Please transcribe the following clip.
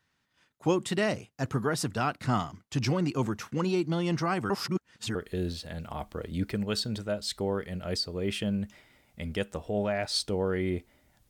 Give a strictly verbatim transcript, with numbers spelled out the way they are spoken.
Quote today at Progressive dot com to join the over twenty-eight million drivers. Is an opera. You can listen to that score in isolation and get the whole ass story